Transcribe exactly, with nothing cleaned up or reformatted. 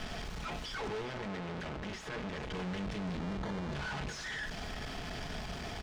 Juega de mediocampista y actualmente milita en el Ajax.